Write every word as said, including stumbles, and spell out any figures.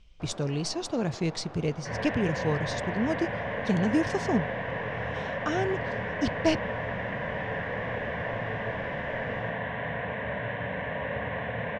επιστολή σας στο Γραφείο Εξυπηρέτησης και Πληροφόρησης του Δημότη για να διορθωθούν. Αν υπέ...